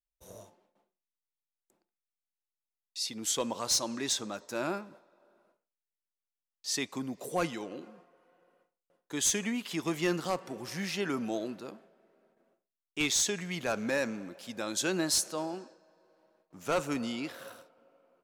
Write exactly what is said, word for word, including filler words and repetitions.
Si nous sommes rassemblés ce matin, c'est que nous croyons que celui qui reviendra pour juger le monde est celui-là même qui, dans un instant, va venir